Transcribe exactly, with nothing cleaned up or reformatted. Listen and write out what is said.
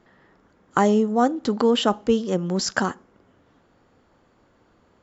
I want to go shopping in Muscat